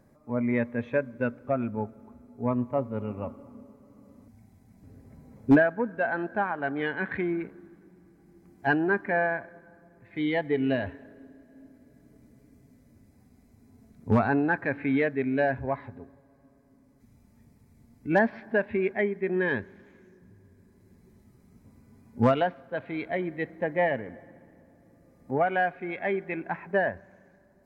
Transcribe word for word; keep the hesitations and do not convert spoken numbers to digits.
وليتشدد قلبك وانتظر الرب. لا بد أن تعلم يا أخي أنك في يد الله، وأنك في يد الله وحده، لست في أيدي الناس ولست في أيدي التجارب ولا في أيدي الأحداث.